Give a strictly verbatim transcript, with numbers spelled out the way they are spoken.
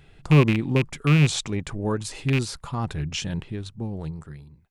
Cody looked earnestly towards his cottage and his bowling green.